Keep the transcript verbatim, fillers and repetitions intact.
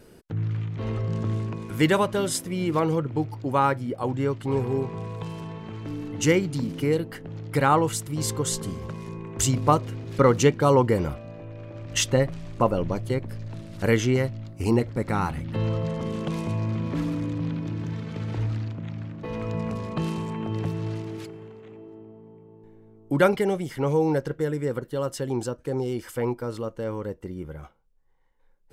Vydavatelství One Hot Book uvádí audioknihu J D Kirk Království z kostí. Případ pro Jacka Logana. Čte Pavel Batěk, režie Hynek Pekárek. U Duncanových nohou netrpělivě vrtěla celým zadkem jejich Fenka zlatého retrievera.